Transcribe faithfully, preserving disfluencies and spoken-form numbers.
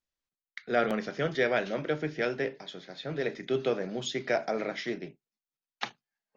La organización lleva el nombre oficial de "Asociación del Instituto de Música Al-Rashidi".